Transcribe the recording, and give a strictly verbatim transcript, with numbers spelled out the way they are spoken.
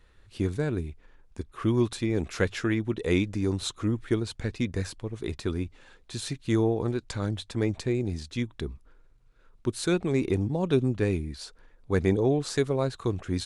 Chiavelli, that cruelty and treachery would aid the unscrupulous petty despot of Italy to secure and at times to maintain his dukedom. But certainly in modern days, when in all civilized countries